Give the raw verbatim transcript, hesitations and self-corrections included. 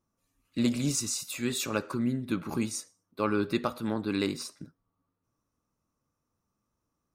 L'église est située sur la commune de Bruys, dans le département de l'Aisne.